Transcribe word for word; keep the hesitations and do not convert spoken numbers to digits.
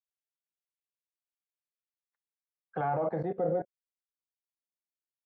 Claro que sí, perfecto.